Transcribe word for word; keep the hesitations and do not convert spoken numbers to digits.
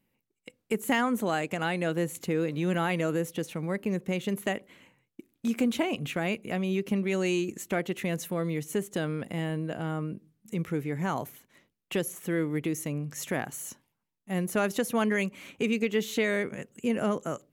it sounds like, and I know this too, and you and I know this just from working with patients, that you can change, right? I mean, you can really start to transform your system and um, improve your health just through reducing stress. And so I was just wondering if you could just share, you know,